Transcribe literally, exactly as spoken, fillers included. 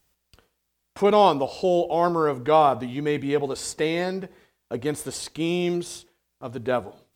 Put on the whole armor of God that you may be able to stand against the schemes of the devil.